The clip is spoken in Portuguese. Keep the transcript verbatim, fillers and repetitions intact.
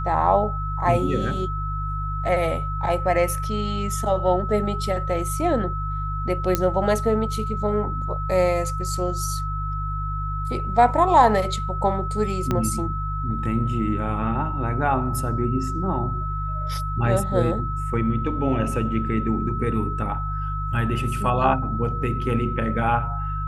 tal. E é. Aí, é, aí parece que só vão permitir até esse ano. Depois não vão mais permitir que vão, é, as pessoas fi- vá para lá, né? Tipo, como turismo, assim. Hum, Entendi. Ah, legal, não sabia disso não. Mas foi, Aham, foi muito bom essa dica aí do, do Peru, tá? Mas deixa eu te falar, sim. vou ter que ir ali pegar